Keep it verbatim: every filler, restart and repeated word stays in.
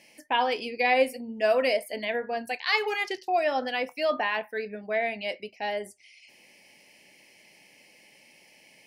palette you guys notice and everyone's like, I want a tutorial, and then I feel bad for even wearing it because